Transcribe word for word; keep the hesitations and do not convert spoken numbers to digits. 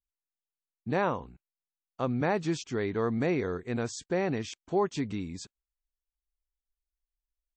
Noun. A magistrate or mayor in a Spanish, Portuguese,